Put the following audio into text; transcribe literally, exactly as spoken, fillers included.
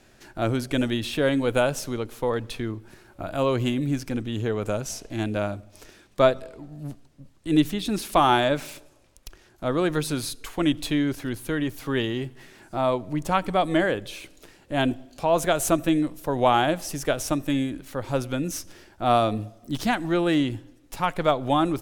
uh, who's going to be sharing with us. We look forward to uh, Elohim. He's going to be here with us. And uh, But in Ephesians five, uh, really verses twenty-two through thirty-three, uh, we talk about marriage. And Paul's got something for wives. He's got something for husbands. Um, you can't really talk about one with